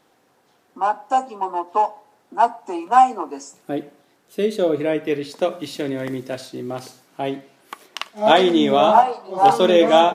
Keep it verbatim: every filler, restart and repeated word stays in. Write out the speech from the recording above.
全きものとなっていないのです。はい、聖書を開いている人、一緒にお読みいたします。はい、愛には恐れが